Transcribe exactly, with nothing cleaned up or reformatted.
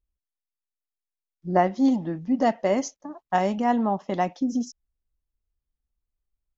La ville de Budapest a également fait l'acquisition.